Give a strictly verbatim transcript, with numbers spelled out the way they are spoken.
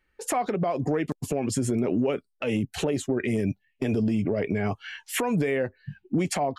Let's talking about great performances and what a place we're in in the league right now. From there, we talk